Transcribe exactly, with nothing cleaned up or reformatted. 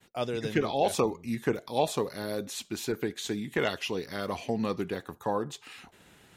other you than could also you could also add specifics. So you could actually add a whole nother deck of cards